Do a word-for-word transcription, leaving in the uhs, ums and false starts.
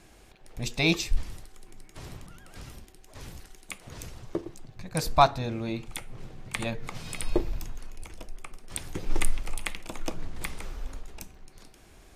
Ești aici? Cred că spatele lui e.